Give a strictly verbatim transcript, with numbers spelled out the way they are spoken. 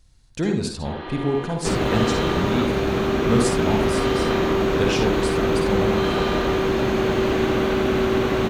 During this talk, people would constantly enter and leave, most of them officers. Their short response to